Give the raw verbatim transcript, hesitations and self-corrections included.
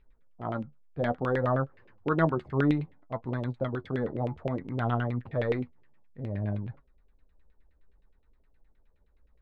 on TapRadar. We're number three, Upland's number three at one point nine K, and